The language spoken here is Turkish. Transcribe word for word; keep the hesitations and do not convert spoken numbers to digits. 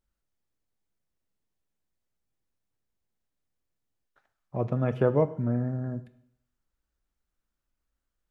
Adana kebap mı?